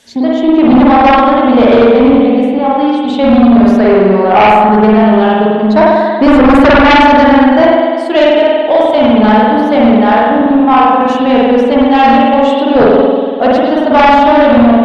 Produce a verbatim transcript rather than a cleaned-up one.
Şimdi çünkü bilim adamları bile evrenin bilgisayarda hiçbir şey bilmiyor sayılıyorlar aslında genel olarak bakınca. Biz mesela üniversite döneminde sürekli o seminer, bu seminer, bu mimar görüşme yapıyor, seminerleri koşturuyorduk. Açıkçası ben şöyle bir